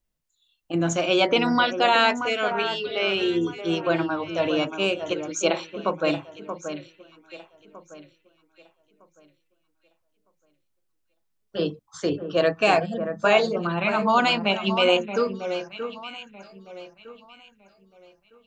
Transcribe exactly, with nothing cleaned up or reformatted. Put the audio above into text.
Entonces, ella tiene un mal carácter horrible y, y bueno, me gustaría que, que tú hicieras este papel. Sí, sí, quiero que hagas el papel de madre enojona y me, y me des tú